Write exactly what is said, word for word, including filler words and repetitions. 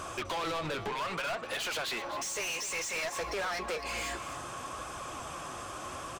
del colon, del pulmón, ¿verdad? Eso es así. Sí, sí, sí, efectivamente.